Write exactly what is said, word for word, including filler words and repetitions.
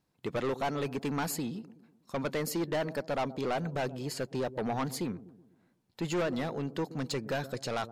Diperlukan legitimasi, kompetensi, dan keterampilan bagi setiap pemohon SIM. Tujuannya untuk mencegah kecelakaan